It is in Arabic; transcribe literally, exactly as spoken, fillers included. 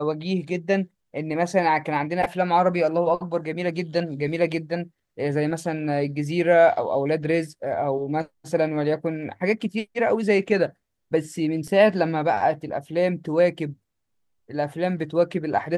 وجيه جدا. ان مثلا كان عندنا افلام عربي الله اكبر جميله جدا جميله جدا، آه، زي مثلا الجزيره او اولاد رزق، آه، او مثلا وليكن حاجات كتيره قوي زي كده. بس من ساعه لما بقت الافلام تواكب الافلام بتواكب الاحداث